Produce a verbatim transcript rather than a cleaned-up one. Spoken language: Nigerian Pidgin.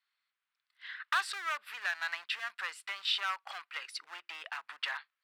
Aso Rock Villa na Nigerian presidential complex wey dey Abuja.